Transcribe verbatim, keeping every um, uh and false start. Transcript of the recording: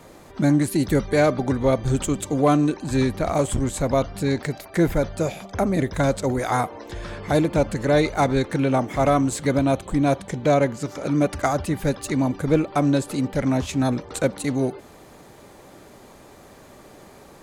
መንግስት ኢትዮጵያ ብጉልባ ብህፁፅ እዋን ዝተኣስሩ ሰባት ክትፈትሕ ኣሜሪካ ፀዊዓ ሓይልታት ትግራይ ኣብ ክልል ኣምሓራ ምስ ገበናት ኩናት ክዳረግ ዝኽእል መጥቃዕቲ ፈፂሞም ክብል ኣምነስቲ ኢንተርናሽናል ፀብፂቡ